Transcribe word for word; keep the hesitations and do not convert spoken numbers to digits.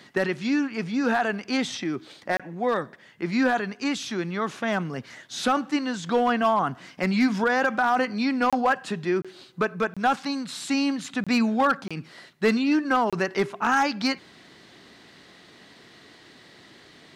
That if you if you had an issue at work, if you had an issue in your family, something is going on and you've read about it and you know what to do, but, but nothing seems to be working, then you know that if I get